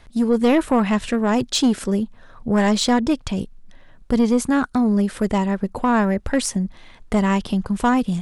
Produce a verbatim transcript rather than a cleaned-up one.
You will therefore have to write chiefly what I shall dictate, but it is not only for that I require a person that I can confide in.